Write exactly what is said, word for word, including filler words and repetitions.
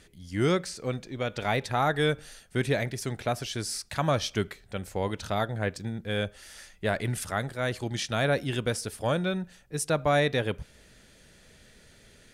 Jürgs und über drei Tage wird hier eigentlich so ein klassisches Kammerstück dann vorgetragen, halt in, äh, ja, in Frankreich. Romy Schneider, ihre beste Freundin, ist dabei, der Reporter